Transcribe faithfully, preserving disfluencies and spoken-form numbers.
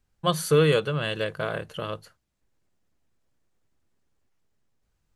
Ama sığıyor değil mi ele gayet rahat.